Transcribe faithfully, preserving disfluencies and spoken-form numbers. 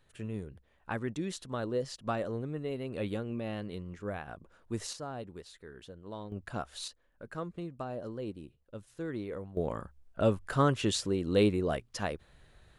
Afternoon, I reduced my list by eliminating a young man in drab, with side whiskers and long cuffs, accompanied by a lady of thirty or more, of consciously ladylike type.